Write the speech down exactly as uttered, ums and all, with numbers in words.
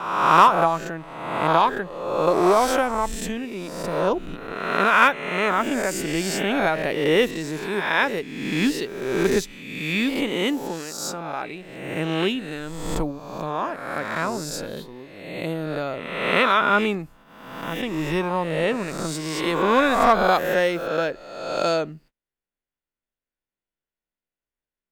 not doctrine, and doctrine, but we also have an opportunity to help you. And I, man, I think that's the biggest thing about that gift is if you have it, use it, because you can influence somebody and lead them to life, like Alan said. And, uh, and I, I mean, I think we hit it on the head when it comes to this. We wanted to talk about faith, but um,